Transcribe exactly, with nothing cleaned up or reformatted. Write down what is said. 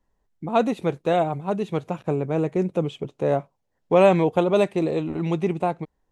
محدش مرتاح، محدش مرتاح، خلي بالك انت مش مرتاح، ولا وخلي بالك ال- ال- المدير بتاعك.